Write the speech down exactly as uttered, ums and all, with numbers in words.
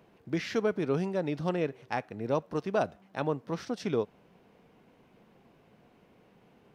বিশ্বব্যাপী রোহিঙ্গা নিধনের এক নীরব প্রতিবাদ? এমন প্রশ্ন ছিল